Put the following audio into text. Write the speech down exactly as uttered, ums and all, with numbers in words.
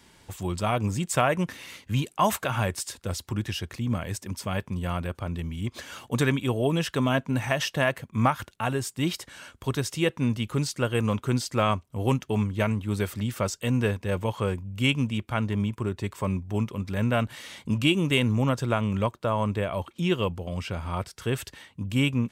wohl sagen. Sie zeigen, wie aufgeheizt das politische Klima ist im zweiten Jahr der Pandemie. Unter dem ironisch gemeinten Hashtag Macht alles dicht protestierten die Künstlerinnen und Künstler rund um Jan-Josef Liefers Ende der Woche gegen die Pandemiepolitik von Bund und Ländern, gegen den monatelangen Lockdown, der auch ihre Branche hart trifft, gegen